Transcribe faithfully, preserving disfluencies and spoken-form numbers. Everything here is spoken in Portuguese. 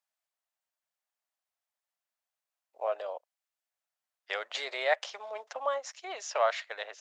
Olha, eu eu diria que muito mais que isso, eu acho que ele é